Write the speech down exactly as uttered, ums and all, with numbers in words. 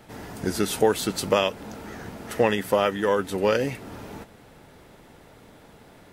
is this horse that's about twenty-five yards away.